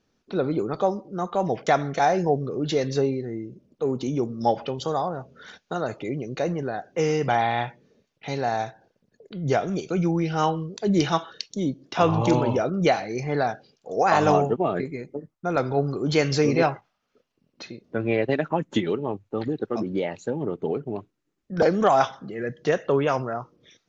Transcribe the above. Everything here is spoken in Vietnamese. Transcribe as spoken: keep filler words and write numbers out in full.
Tức là ví dụ nó có nó có một trăm cái ngôn ngữ Gen Z thì tôi chỉ dùng một trong số đó thôi. Nó là kiểu những cái như là ê bà, hay là giỡn vậy có vui không, cái gì không, cái gì thân chưa mà Ồ, giỡn vậy, hay là ủa ờ alo, đúng rồi. kiểu kiểu nó là ngôn ngữ Gen Z Tôi đấy nghe, không. Thì tôi nghe thấy nó khó chịu đúng không? Tôi không biết tôi có ờ, bị già sớm ở độ tuổi không không? đúng rồi không, vậy là chết tôi với ông rồi không.